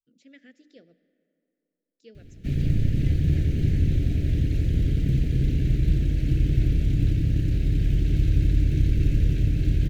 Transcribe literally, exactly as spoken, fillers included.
ใช่ไหมคะที่เกี่ยวกับเกี่ยวกับสมัย